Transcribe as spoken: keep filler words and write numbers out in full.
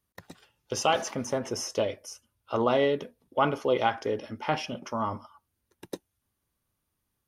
The site's consensus states, "A layered, wonderfully acted and passionate drama".